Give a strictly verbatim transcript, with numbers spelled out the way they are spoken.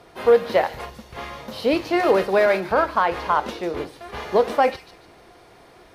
Bridget. She too is wearing her high top shoes. Looks like